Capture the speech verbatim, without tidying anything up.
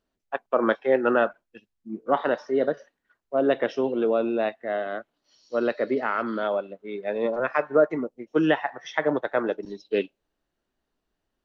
اكتر مكان انا راحه نفسيه بس، ولا كشغل، ولا ك ولا كبيئه عامه، ولا ايه؟ يعني انا لحد دلوقتي م- كل ح... مفيش حاجه متكامله بالنسبه لي.